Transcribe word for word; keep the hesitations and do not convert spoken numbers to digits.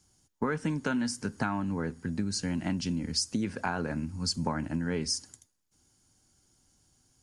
Worthington is the town where producer and engineer Steve Allen was born and raised.